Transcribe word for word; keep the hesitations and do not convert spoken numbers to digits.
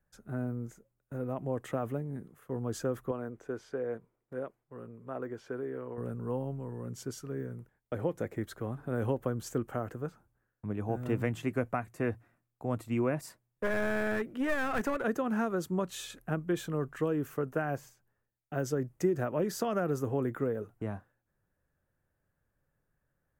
and a lot more travelling for myself going into, say, yeah, we're in Malaga City or we're in Rome or we're in Sicily, and I hope that keeps going, and I hope I'm still part of it. And will you hope um, to eventually get back to going to the U S? Uh, yeah, I don't I don't have as much ambition or drive for that as I did have. I saw that as the Holy Grail. Yeah.